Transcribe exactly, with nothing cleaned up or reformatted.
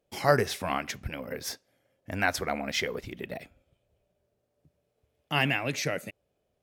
hardest for entrepreneurs, and that's what I want to share with you today. I'm Alex Charfen.